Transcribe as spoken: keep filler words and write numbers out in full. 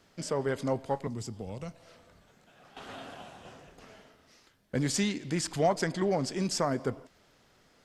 so we have no problem with the border. And you see these quarks and gluons inside the